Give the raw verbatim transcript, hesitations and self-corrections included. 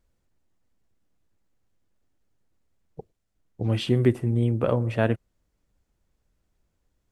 وماشيين بتنين بقى ومش عارف.